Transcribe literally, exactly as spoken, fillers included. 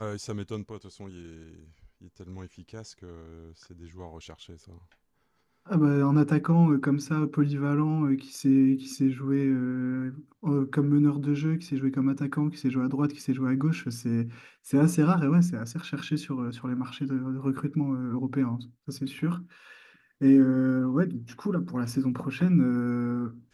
Euh, ça m'étonne pas, de toute façon, il est, il est tellement efficace que c'est des joueurs recherchés, ça. Ah bah, un attaquant euh, comme ça, polyvalent, euh, qui sait, qui sait jouer euh, euh, comme meneur de jeu, qui sait jouer comme attaquant, qui sait jouer à droite, qui sait jouer à gauche, c'est, c'est assez rare et ouais, c'est assez recherché sur, euh, sur les marchés de, de recrutement euh, européens, ça c'est sûr. Et euh, ouais, donc, du coup, là, pour la saison prochaine, euh,